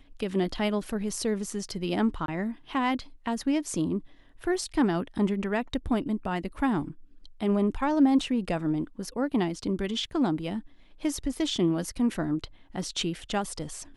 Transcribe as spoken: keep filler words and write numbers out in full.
given a title for his services to the empire, had, as we have seen, first come out under direct appointment by the Crown, and when parliamentary government was organized in British Columbia, his position was confirmed as Chief Justice.